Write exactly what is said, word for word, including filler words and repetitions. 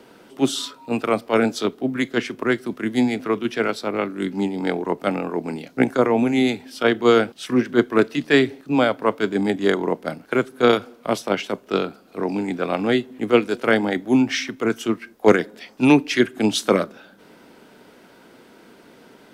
pus în transparență publică și proiectul privind introducerea salariului minim european în România, prin care românii să aibă slujbe plătite cât mai aproape de media europeană. Cred că asta așteaptă românii de la noi, nivel de trai mai bun și prețuri corecte. Nu circ în stradă.